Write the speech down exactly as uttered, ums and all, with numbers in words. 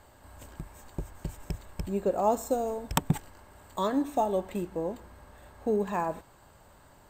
You could also unfollow people who have